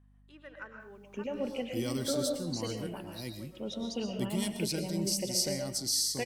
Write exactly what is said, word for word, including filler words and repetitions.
Tila porque al The other principito sister, se Margaret, llama Maggie, todos somos hermanos began mayores que presenting tenemos the diferentes edades. seances